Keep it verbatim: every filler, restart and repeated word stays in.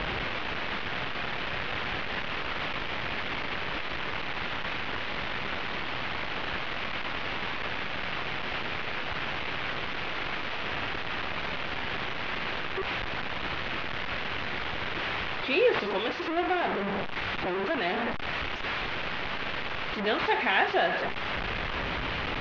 Que isso? Como essa levada? Tá louca, né? Dentro dessa casa?